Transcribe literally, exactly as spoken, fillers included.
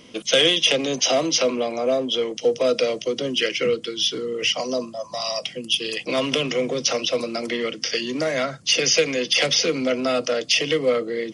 在前的参参让阿兰州波巴的波顿解决了都是上了嘛马团结，我们中国参参能够有的可以那样，其实呢，确实没那的，其实我个。